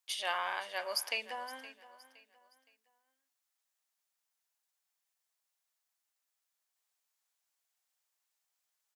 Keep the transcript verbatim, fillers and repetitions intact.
Já, já gostei da.